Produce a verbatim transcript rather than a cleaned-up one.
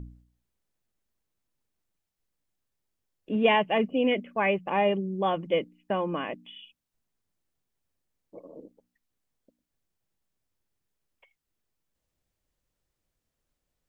Yes, I've seen it twice. I loved it so much.